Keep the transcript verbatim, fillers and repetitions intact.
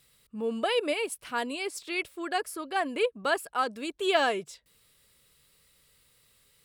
मुम्बईमे स्थानीय स्ट्रीट फूडक सुगन्धि बस अद्वितीय अछि।